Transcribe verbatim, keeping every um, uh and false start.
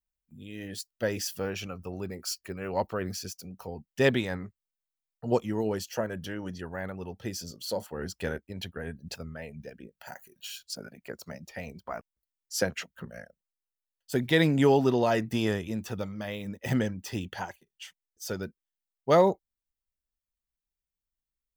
used base version of the Linux G N U operating system called Debian, what you're always trying to do with your random little pieces of software is get it integrated into the main Debian package so that it gets maintained by central command. So getting your little idea into the main M M T package so that, well,